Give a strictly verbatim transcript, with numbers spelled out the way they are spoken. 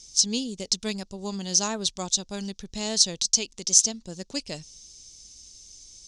to me that to bring up a woman as I was brought up only prepares her to take the distemper the quicker.